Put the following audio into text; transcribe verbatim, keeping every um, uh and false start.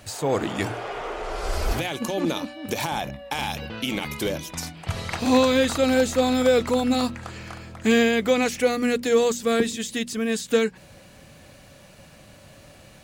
Sorg. Välkomna, det här är Inaktuellt. Oh, hejsan, hejsan och välkomna. Eh, Gunnar Strömmer heter jag, Sveriges justitieminister.